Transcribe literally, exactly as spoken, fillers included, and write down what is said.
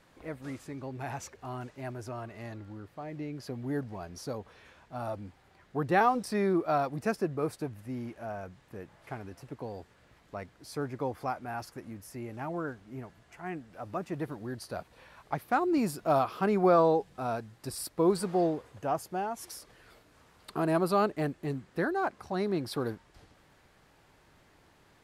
every single mask on Amazon, and we're finding some weird ones. So um, we're down to, uh, we tested most of the, uh, the kind of the typical like surgical flat mask that you'd see, and now we're, you know, trying a bunch of different weird stuff. I found these uh, Honeywell uh, disposable dust masks on Amazon, and, and they're not claiming sort of